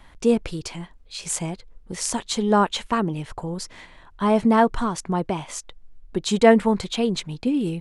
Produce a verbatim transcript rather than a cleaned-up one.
"Dear Peter," she said, "with such a large family, of course, I have now passed my best. But you don't want to change me, do you?"